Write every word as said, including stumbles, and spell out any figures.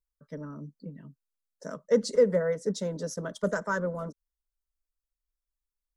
working on, you know, so it, it varies, it changes so much, but that five oh one